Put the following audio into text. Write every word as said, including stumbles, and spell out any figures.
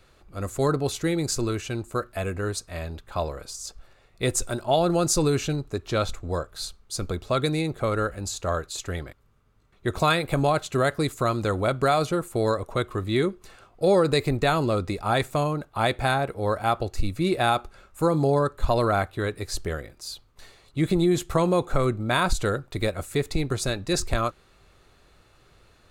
an affordable streaming solution for editors and colorists. It's an all-in-one solution that just works. Simply plug in the encoder and start streaming. Your client can watch directly from their web browser for a quick review, or they can download the iPhone, iPad, or Apple T V app for a more color-accurate experience. You can use promo code MASTER to get a fifteen percent discount.